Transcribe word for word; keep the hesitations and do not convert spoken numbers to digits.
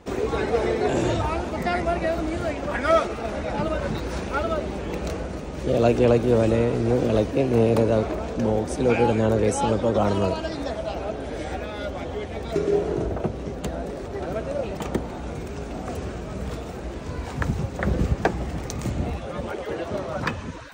ഇളക്കി ഇളക്കി വലയിൽ നിന്ന് ഇളക്കി നേരെ ബോക്സിലോട്ട് ഇടുന്നതാണ് കേസ് നമ്മളിപ്പോൾ കാണുന്നത്.